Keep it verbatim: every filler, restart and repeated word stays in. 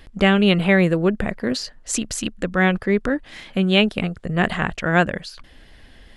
Downy and Hairy the woodpeckers, Seep Seep the brown creeper, and Yank Yank the nuthatch are others.